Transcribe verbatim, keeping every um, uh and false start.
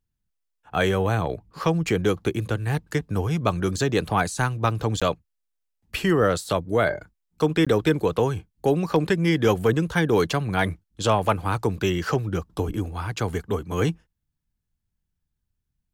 A O L không chuyển được từ Internet kết nối bằng đường dây điện thoại sang băng thông rộng. Pure Software, công ty đầu tiên của tôi, cũng không thích nghi được với những thay đổi trong ngành do văn hóa công ty không được tối ưu hóa cho việc đổi mới.